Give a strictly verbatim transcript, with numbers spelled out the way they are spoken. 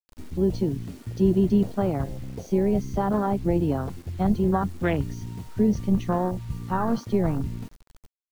Bluetooth, D V D player, Sirius satellite radio, anti-lock brakes, cruise control, power steering.